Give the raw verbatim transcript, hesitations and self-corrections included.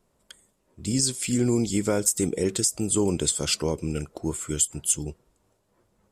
Diese fiel nun jeweils dem ältesten Sohn des verstorbenen Kurfürsten zu.